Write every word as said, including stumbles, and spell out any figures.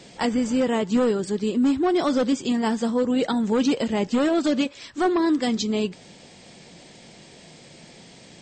عزیزی رادیوی آزادی، مهمان آزادی است این لحظه ها روی امواج رادیوی آزادی و من گنجینه